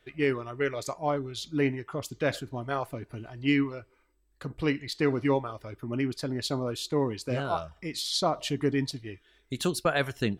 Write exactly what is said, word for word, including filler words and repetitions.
at you, and I realised that I was leaning across the desk with my mouth open, and you were completely still with your mouth open when he was telling us some of those stories. There, yeah. It's such a good interview. He talks about everything